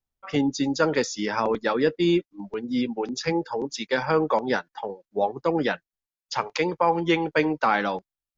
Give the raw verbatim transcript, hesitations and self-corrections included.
鴉片戰爭嘅時候，有一啲唔滿意滿清統治嘅香港人同廣東人曾經幫英兵帶路